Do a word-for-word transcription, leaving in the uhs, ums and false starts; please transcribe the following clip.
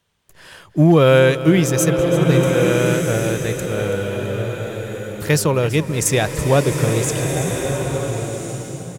Ou euh, eux, ils essaient plutôt d'être, euh, euh, d'être euh, très sur le rythme et c'est à toi de coller ce qu'ils font.